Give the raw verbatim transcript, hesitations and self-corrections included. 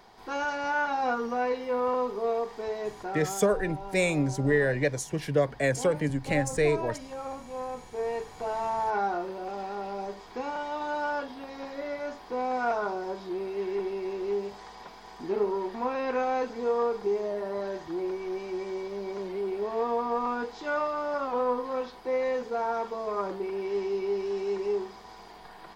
There's certain things where you have to switch it up, and certain things you can't say or.